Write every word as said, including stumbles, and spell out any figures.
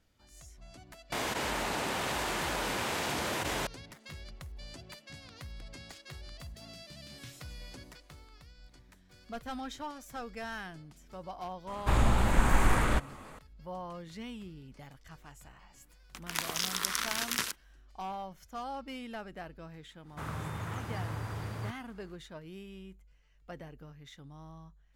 ます。با تماشا سوگند و با آغاز واژه‌ای در قفس است. من با آنان گفتم آفتابی لب درگاه شما، اگر در بگشایید و درگاه شما